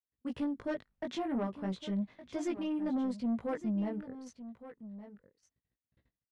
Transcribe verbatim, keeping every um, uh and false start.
We can put a general question designating the most important members.